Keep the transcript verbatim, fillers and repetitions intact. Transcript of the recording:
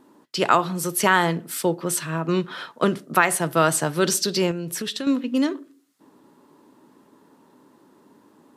die auch einen sozialen Fokus haben und vice versa. Würdest du dem zustimmen, Regine?